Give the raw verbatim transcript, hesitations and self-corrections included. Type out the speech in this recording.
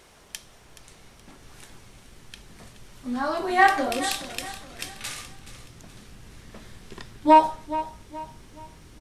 Well, now that we have those, well, well, well.